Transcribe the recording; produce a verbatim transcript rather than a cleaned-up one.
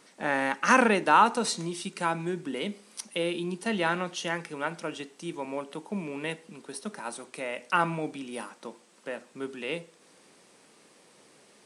Eh, arredato significa meublé e in italiano c'è anche un altro aggettivo molto comune in questo caso che è ammobiliato per meublé.